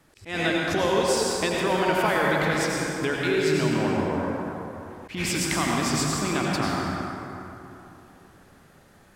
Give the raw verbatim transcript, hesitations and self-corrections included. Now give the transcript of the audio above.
And then close and throw them in a fire because there is no more war. Peace has come. This is cleanup time.